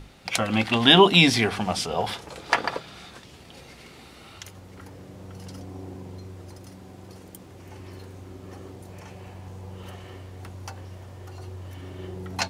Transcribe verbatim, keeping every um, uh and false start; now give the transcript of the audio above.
Try to make it a little easier for myself.